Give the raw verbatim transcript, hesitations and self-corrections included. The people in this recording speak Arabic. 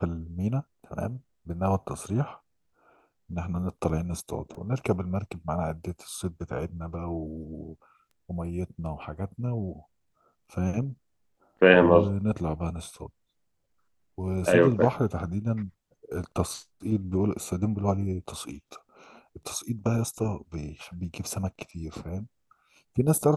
في المينا، تمام، بناخد تصريح ان احنا نطلع نصطاد ونركب المركب معانا عدة الصيد بتاعتنا بقى و... وميتنا وحاجاتنا و... فاهم. فاهم قصدي. ونطلع بقى نصطاد. وصيد ايوه فاهم. البحر تحديدا، التصقيط، بيقول الصيادين بيقولوا عليه تسقيط. التسقيط بقى يا اسطى بي- بيجيب سمك كتير، فاهم. في ناس تعرف